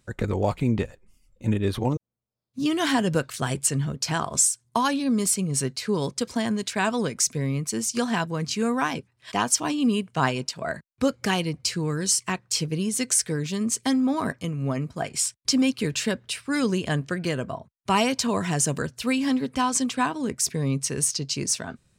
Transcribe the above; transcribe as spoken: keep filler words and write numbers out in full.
Arc of the Walking Dead, and it is one of the... You know how to book flights and hotels. All you're missing is a tool to plan the travel experiences you'll have once you arrive. That's why you need Viator. Book guided tours, activities, excursions, and more in one place to make your trip truly unforgettable. Viator has over three hundred thousand travel experiences to choose from.